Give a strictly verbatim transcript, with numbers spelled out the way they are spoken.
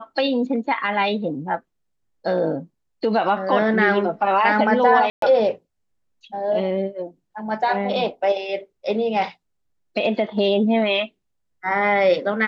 ช้อปปิ้งฉันจะอะไรเห็นแบบเออดูแบบเออว่ากดดีนางแบบแปลว่าฉันนางมาจ้างรวยพระเอกเออเออนางมาจ้างพระเอเออกไปไอ้นี่ไงไปเอนเตอร์เทนใช่ไหมใช่แล้วนา